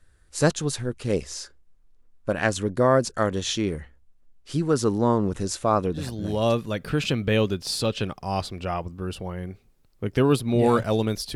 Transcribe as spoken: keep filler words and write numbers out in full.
Such was her case. But as regards Ardashir, he was alone with his father. I just love, like, Christian Bale did such an awesome job with Bruce Wayne. Like, there was more yeah. elements to